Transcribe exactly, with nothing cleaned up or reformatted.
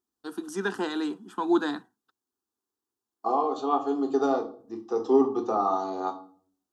في جزيرة خيالية مش موجودة يعني. اه شبه فيلم كده ديكتاتور بتاع